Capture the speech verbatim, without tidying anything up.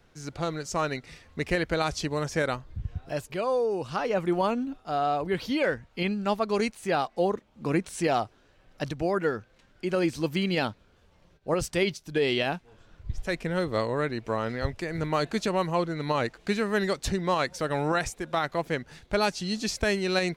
This is a permanent signing. Michele Pelacci, buonasera. Let's go. Hi, everyone. Uh, we're here in Nova Gorizia, or Gorizia, at the border, Italy, Slovenia. What a stage today, yeah? He's taking over already, Brian. I'm getting the mic. Good job I'm holding the mic. Good job I've only got two mics so I can wrest it back off him. Pelacci, you just stay in your lane.